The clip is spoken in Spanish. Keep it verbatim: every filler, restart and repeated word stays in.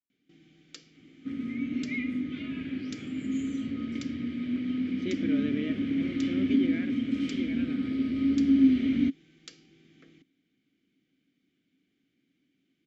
Sí, pero debería... Tengo que llegar, tengo que llegar a la...